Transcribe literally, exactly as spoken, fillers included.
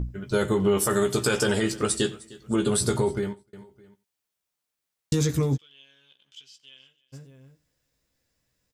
Kdyby to jako byl fakt, jako to, to je ten hit, prostě kvůli tomu si to koupím. Řeknu přesně.